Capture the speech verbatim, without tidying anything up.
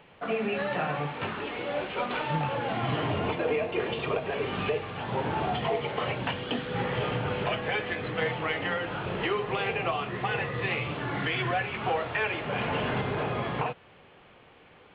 Restarted. Attention, Space Rangers. You've landed on Planet Z. Be ready for anything.